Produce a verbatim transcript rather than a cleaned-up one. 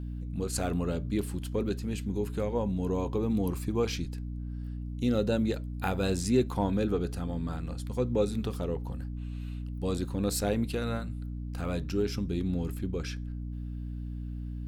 سرمربی فوتبال به تیمش میگفت که آقا مراقب مورفی باشید، این آدم یه عوضی کامل و به تمام معناست، میخواد بازی تو خراب کنه. بازیکن‌ها سعی میکردن توجهشون به این مورفی باشه.